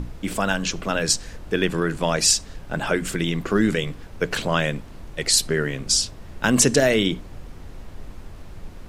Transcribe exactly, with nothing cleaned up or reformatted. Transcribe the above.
Your financial planners deliver advice and hopefully improving the client experience. And today,